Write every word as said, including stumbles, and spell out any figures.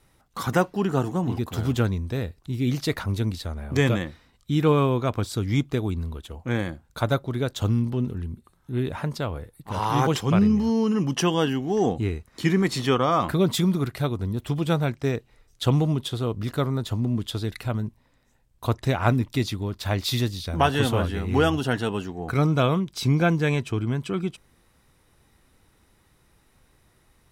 가닥구리 가루가 뭘까요? 이게 두부전인데 이게 일제 강점기잖아요. 네네. 그러니까 일어가 벌써 유입되고 있는 거죠. 네. 가닥구리가 전분을 한자어예요. 그러니까 아, 전분을 묻혀가지고 예. 기름에 지져라. 그건 지금도 그렇게 하거든요. 두부전 할 때 전분 묻혀서 밀가루나 전분 묻혀서 이렇게 하면 겉에 안 으깨지고 잘 지져지잖아요. 맞아요, 고소하게. 맞아요. 모양도 잘 잡아주고. 그런 다음 진간장에 졸이면 쫄깃.